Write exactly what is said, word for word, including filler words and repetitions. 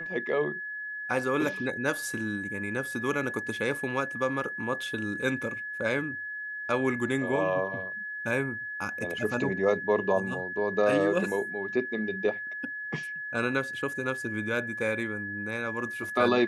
مضحك قوي. عايز اقول لك ن- نفس ال... يعني نفس دول انا كنت شايفهم وقت بقى مر... ماتش الانتر، فاهم؟ اول جونين جول، اه، فاهم؟ ع- انا شفت اتقفلوا. فيديوهات برضو عن اه الموضوع ده، ايوه. مو- موتتني من الضحك. انا نفس شفت نفس الفيديوهات دي تقريبا، ان انا برضو شفتها شفتها. لايف.